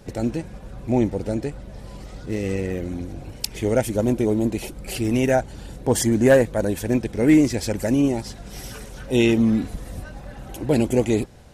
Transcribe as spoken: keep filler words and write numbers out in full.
Bastante, muy importante. Eh, geográficamente igualmente genera posibilidades para diferentes provincias, cercanías. Eh, bueno, creo que